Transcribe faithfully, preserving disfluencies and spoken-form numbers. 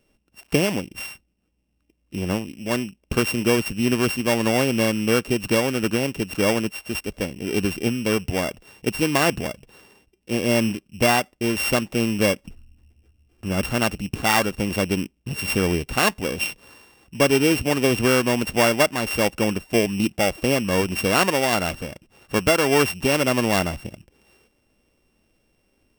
families. You know, one person goes to the University of Illinois, and then their kids go, and then their grandkids go, and it's just a thing. It is in their blood. It's in my blood. And that is something that, you know, I try not to be proud of things I didn't necessarily accomplish, but it is one of those rare moments where I let myself go into full meatball fan mode and say, I'm an Illini fan. For better or worse, damn it, I'm an Illini fan.